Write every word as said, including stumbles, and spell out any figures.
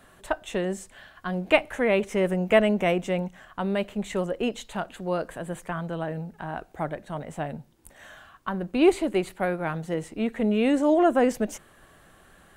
touches and get creative and get engaging and making sure that each touch works as a standalone uh, product on its own. And the beauty of these programs is you can use all of those materials